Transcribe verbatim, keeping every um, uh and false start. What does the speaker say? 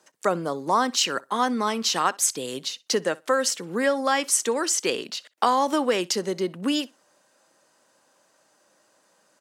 From the launch your online shop stage to the first real-life store stage, all the way to the did we...